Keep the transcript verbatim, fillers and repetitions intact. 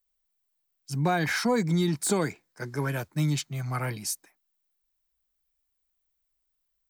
С большой гнильцой, как говорят нынешние моралисты.